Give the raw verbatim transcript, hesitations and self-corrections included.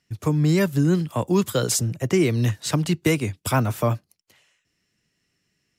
på mere viden og udbredelsen af det emne, som de begge brænder for.